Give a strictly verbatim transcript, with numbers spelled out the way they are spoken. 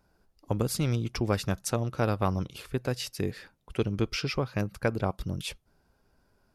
Obecnie mieli czuwać nad całą karawaną i chwytać tych, którym by przyszła chętka drapnąć.